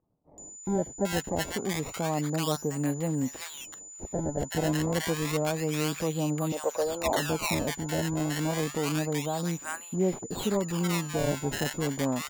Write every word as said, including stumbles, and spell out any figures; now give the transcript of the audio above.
y wtedy czasu uzyskałam negatywny wynik. Standard premiery powiedziała, że jej poziom zaniepokojenia obecną epidemią w Nowej Południowej Walii jest średni do wysokiego.